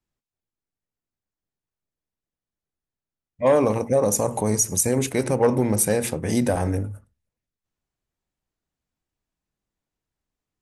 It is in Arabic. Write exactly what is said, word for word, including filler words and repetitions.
اه لو هتلاقي الاسعار كويسه، بس هي مشكلتها برضو المسافه بعيده عن ال...